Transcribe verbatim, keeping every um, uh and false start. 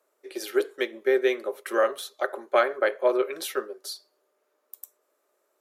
Music is rhythmic beating of drums accompanied by other instruments.